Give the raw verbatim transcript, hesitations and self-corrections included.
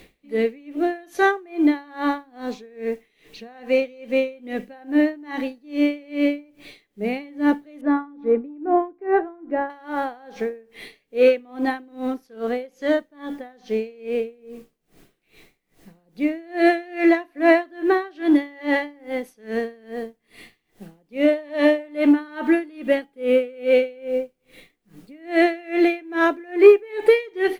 de vivre sans ménage. J'avais rêvé ne pas me marier, mais à présent j'ai mis mon cœur en gage, et mon amour saurait se partager. Adieu la fleur de ma jeunesse, adieu l'aimable liberté, adieu l'aimable liberté de